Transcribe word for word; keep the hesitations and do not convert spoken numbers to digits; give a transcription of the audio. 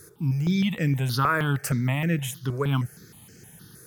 need and desire to manage the way I'm